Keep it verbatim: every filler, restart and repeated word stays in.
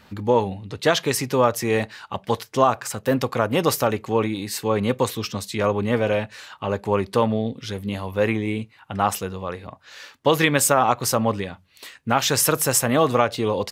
k Bohu. Do ťažkej situácie a pod tlak sa tentokrát nedostali kvôli svojej neposlušnosti alebo nevere, ale kvôli tomu, že v Neho verili a následovali Ho. Pozrime sa, ako sa modlia. Naše srdce sa neodvrátilo od